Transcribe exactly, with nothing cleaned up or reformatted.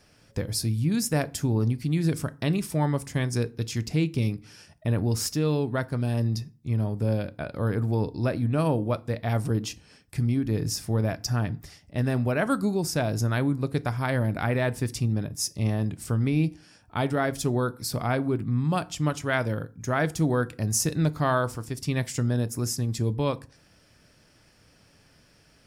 there. So use that tool, and you can use it for any form of transit that you're taking, and it will still recommend, you know, the, or it will let you know what the average commute is for that time. And then whatever Google says, and I would look at the higher end, I'd add fifteen minutes. And for me, I drive to work, so I would much, much rather drive to work and sit in the car for fifteen extra minutes listening to a book